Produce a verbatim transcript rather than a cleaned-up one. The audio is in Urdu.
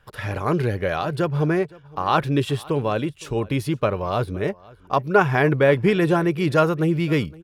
حیران رہ گیا جب ہمیں آٹھ نشستوں والی چھوٹی سی پرواز میں اپنا ہینڈ بیگ بھی لے جانے کی اجازت نہیں دی گئی۔